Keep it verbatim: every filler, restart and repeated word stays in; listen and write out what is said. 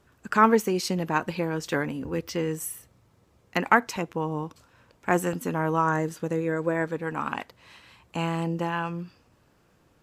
a conversation about the hero's journey, which is an archetypal presence in our lives, whether you're aware of it or not. And um,